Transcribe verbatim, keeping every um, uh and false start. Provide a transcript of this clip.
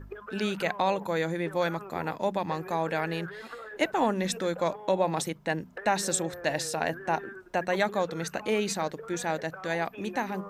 liike alkoi jo hyvin voimakkaana Obaman kaudella, niin epäonnistuiko Obama sitten tässä suhteessa, että tätä jakautumista ei saatu pysäytettyä, ja mitä hän